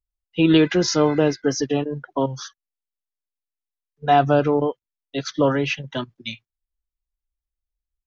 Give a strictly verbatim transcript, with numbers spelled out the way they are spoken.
He later served as president of Navarro Exploration Company.